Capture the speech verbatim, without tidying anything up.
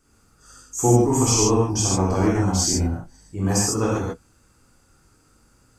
Fou professor del Conservatori de Messina i mestre de capella.